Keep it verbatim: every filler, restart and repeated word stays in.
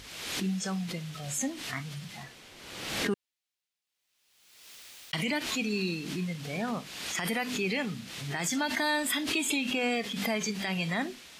인정된 것은 아닙니다. 사드락길이 있는데요. 사드락길은 나지막한 산기슭에 비탈진 땅에 난